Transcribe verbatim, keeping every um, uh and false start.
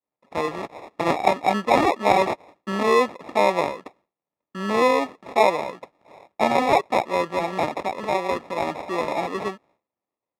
Okay? And, and then it was move forward. Move forward. And I like that word very much. That was our word for last year. And it was a